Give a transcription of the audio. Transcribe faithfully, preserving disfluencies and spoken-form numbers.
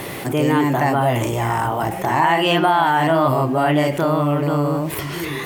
ತೆನಂತ ಬಳೆಯ ಒತ್ತಾಗೆ ಬಾರೋ ಬಳೆ ತೋಡು